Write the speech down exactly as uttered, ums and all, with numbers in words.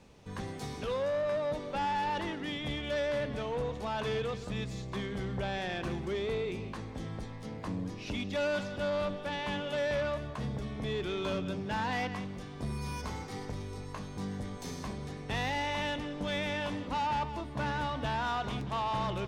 Nobody really knows why little sister ran away. She just up and left in the middle of the night. And when Papa found out, he hollered,